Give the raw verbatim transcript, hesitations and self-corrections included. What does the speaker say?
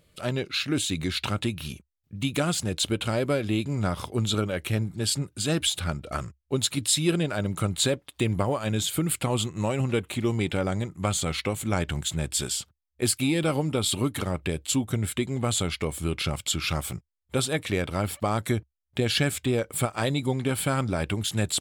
Eine schlüssige Strategie. Die Gasnetzbetreiber legen nach unseren Erkenntnissen selbst Hand an und skizzieren in einem Konzept den Bau eines fünftausendneunhundert Kilometer langen Wasserstoffleitungsnetzes. Es gehe darum, das Rückgrat der zukünftigen Wasserstoffwirtschaft zu schaffen. Das erklärt Ralf Barke, der Chef der Vereinigung der Fernleitungsnetzbetreiber.